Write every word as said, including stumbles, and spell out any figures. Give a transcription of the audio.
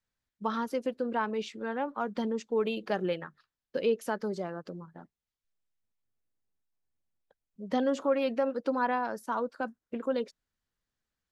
वहां से फिर तुम रामेश्वरम और धनुषकोडी कर लेना, तो एक साथ हो जाएगा तुम्हारा। धनुषकोडी एकदम तुम्हारा साउथ का बिल्कुल एक